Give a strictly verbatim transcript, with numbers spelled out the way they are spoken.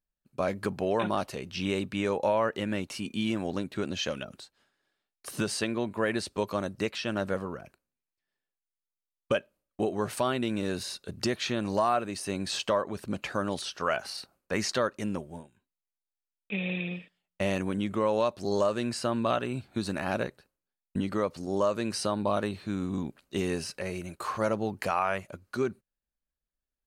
by Gabor Mate, G A B O R M A T E, and we'll link to it in the show notes. It's the single greatest book on addiction I've ever read. But what we're finding is addiction, a lot of these things start with maternal stress. They start in the womb. Mm. And when you grow up loving somebody who's an addict, when you grow up loving somebody who is a, an incredible guy, a good